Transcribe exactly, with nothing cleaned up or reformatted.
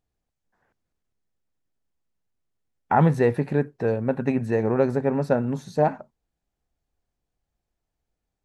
عامل زي فكره، آه، ما انت تيجي تذاكر يقول لك ذاكر مثلا نص ساعه.